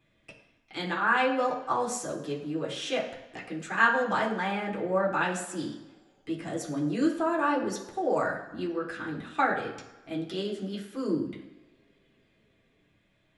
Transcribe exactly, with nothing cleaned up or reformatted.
And I will also give you a ship that can travel by land or by sea, because when you thought I was poor, you were kind-hearted and gave me food.